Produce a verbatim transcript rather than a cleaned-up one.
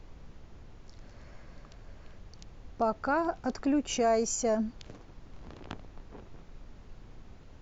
пока отключайся